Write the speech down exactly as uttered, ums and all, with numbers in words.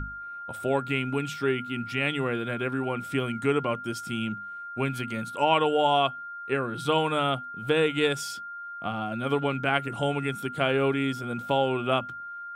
A four-game win streak in January that had everyone feeling good about this team. Wins against Ottawa, Arizona, Vegas, uh, another one back at home against the Coyotes, and then followed it up